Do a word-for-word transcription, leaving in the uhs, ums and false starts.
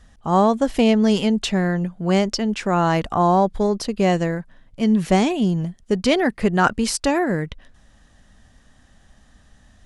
All the family in turn went and tried, all pulled together. In vain! The dinner could not be stirred.